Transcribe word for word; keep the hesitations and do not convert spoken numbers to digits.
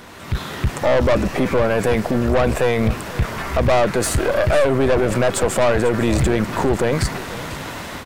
all about the people. And I think one thing about this, everybody that we've met so far is everybody's doing cool things.